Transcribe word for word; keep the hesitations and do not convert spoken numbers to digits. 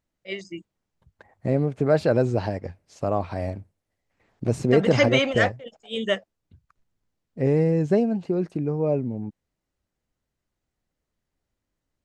ايش دي؟ هي ما بتبقاش ألذ حاجة الصراحة يعني. بس طب بقية بتحب ايه الحاجات، من الاكل التقيل ده؟ إيه زي ما انتي قلتي اللي هو الممبار